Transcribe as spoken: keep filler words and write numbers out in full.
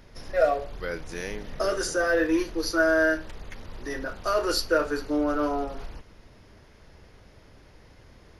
Brother James. Other side of the equal sign, then the other stuff is going on